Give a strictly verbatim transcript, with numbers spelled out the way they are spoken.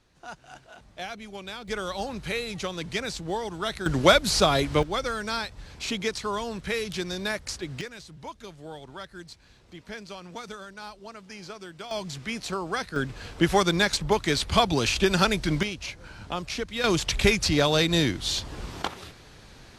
Abby will now get her own page on the Guinness World Record website, but whether or not she gets her own page in the next Guinness Book of World Records depends on whether or not one of these other dogs beats her record before the next book is published. In Huntington Beach, I'm Chip Yost, K T L A News.